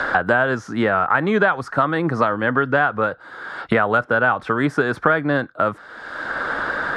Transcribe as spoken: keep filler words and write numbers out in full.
Uh, that is, yeah, I knew that was coming because I remembered that, but yeah, I left that out. Teresa is pregnant of